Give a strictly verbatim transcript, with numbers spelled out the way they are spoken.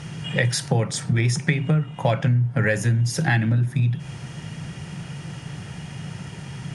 It exports waste paper, cotton, resins, animal feed.